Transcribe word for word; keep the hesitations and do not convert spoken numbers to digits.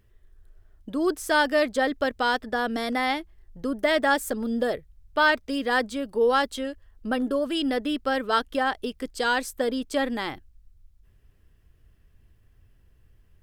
दूधसागर जलप्रपात दा मैह्‌ना ऐ 'दुद्धै दा समुंदर', भारती राज्य गोवा च मंडोवी नदी पर वाक्या इक चार स्तरी झरना ऐ।